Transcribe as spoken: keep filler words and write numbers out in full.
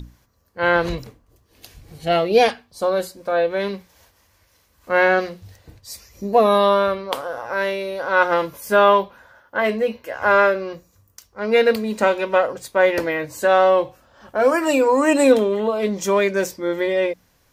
Um, so yeah, so let's dive in. Um, um, I, um, so, I think, um, I'm gonna be talking about Spider-Man. So, I really, really enjoyed this movie.